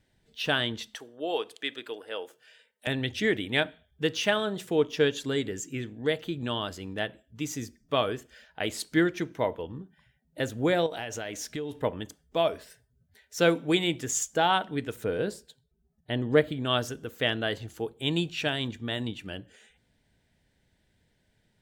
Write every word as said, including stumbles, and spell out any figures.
change towards biblical health and maturity. Now, the challenge for church leaders is recognizing that this is both a spiritual problem as well as a skills problem. It's both. So we need to start with the first and recognize that the foundation for any change management